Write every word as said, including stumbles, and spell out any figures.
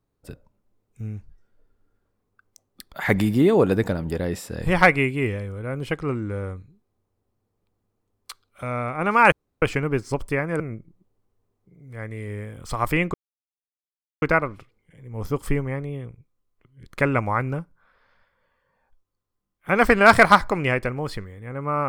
حقيقية ولا ده كلام جرايس؟ هي حقيقية أيوة، لأنه شكل ال آه أنا ما أعرف شنو بالضبط يعني يعني صحفيين كتار يعني موثوق فيهم يعني يتكلموا عنه. أنا في الآخر ححكم نهاية الموسم يعني أنا ما